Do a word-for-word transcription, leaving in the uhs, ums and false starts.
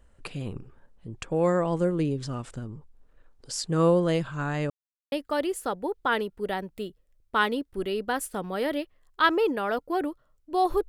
came and tore all their leaves off them. The snow lay high. କରି ସବୁ ପାଣି ପୁରାନ୍ତି। ପାଣି ପୁରେଇବା ସମୟରେ ଆମେ ନଳକୂଅରୁ ବହୁତ